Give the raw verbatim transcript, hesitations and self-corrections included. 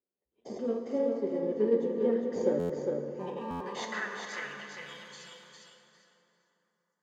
It is located in the village of Yaksa in English county.